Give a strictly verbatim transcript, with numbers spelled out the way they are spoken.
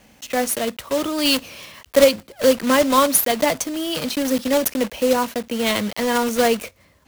stress that I totally, that I, like, my mom said that to me, and she was like, you know, it's going to pay off at the end. And then I was like,